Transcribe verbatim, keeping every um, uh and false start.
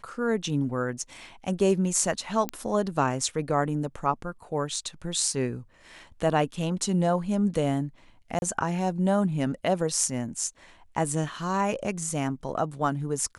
encouraging words and gave me such helpful advice regarding the proper course to pursue that I came to know him then, as I have known him ever since, as a high example of one who is